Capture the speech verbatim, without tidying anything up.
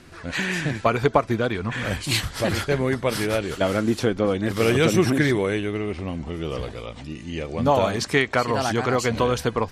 Parece partidario, ¿no? Parece muy partidario. Le habrán dicho de todo, Inés. Pero yo suscribo, ¿eh? Yo creo que es una mujer que da la cara y, y aguanta. No, es que, Carlos, sí, yo creo que en todo este proceso